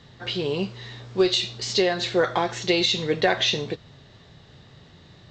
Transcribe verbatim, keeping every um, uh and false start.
P, which stands for oxidation reduction.